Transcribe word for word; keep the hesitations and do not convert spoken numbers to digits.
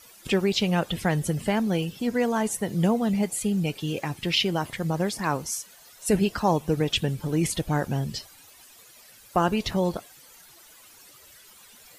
After reaching out to friends and family, he realized that no one had seen Nikki after she left her mother's house, so he called the Richmond Police Department. Bobby told